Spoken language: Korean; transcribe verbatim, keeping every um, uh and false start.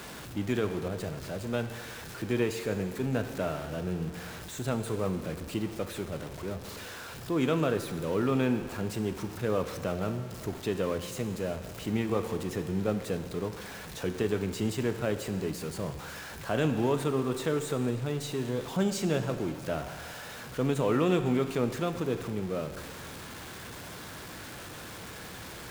믿으려고도 하지 않았다. 하지만 그들의 시간은 끝났다라는 수상소감 발표 기립박수를 받았고요. 또 이런 말을 했습니다. 언론은 당신이 부패와 부당함, 독재자와 희생자, 비밀과 거짓에 눈 감지 않도록 절대적인 진실을 파헤치는 데 있어서 다른 무엇으로도 채울 수 없는 현실을, 헌신을 하고 있다. 그러면서 언론을 공격해온 트럼프 대통령과